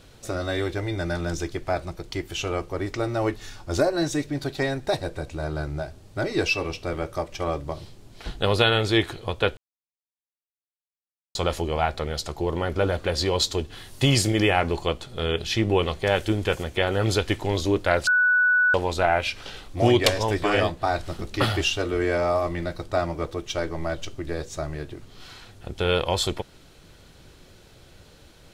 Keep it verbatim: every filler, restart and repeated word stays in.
Azt lenne jó, hogyha minden ellenzéki pártnak a képviselő akkor itt lenne, hogy az ellenzék minthogyha ilyen tehetetlen lenne. Nem így a Soros tervvel kapcsolatban? Nem, az ellenzék a tett le fogja váltani ezt a kormányt, leleplezi azt, hogy tíz milliárdokat síbolnak el, tüntetnek el, nemzeti konzultáció, szavazás, mondja ezt egy olyan pártnak a képviselője, aminek a támogatottsága már csak ugye egy számjegyű. Hát az, hogy